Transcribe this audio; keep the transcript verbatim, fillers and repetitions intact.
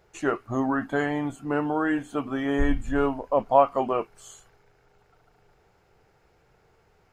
Bishop who retains memories of the Age of Apocalypse.